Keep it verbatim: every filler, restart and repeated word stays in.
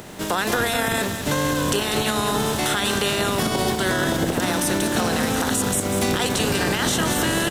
Bondurant, Daniel, Pinedale, Boulder, and I also do culinary classes. I do international food.